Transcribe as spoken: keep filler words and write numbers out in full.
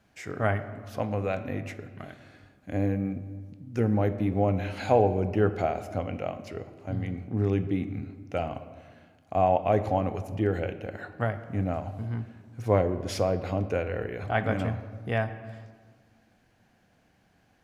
Sure. Right. Some of that nature. Right. And there might be one hell of a deer path coming down through. I mean, really beaten down. I'll icon it with the deer head there. Right. You know, mm-hmm. if I ever decide to hunt that area. I got you. you. Yeah.